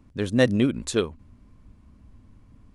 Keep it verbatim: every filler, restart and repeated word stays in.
There's Ned Newton, too.